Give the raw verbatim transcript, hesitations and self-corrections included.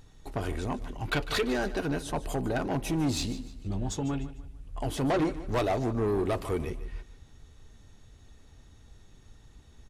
Par exemple, on capte très bien Internet sans problème en Tunisie. Même en Somalie. En Somalie, voilà, vous l'apprenez.